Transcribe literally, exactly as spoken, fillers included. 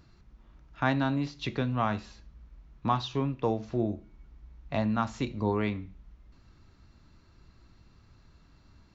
Hainanese Chicken Rice Mushroom Tofu and Nasi Goreng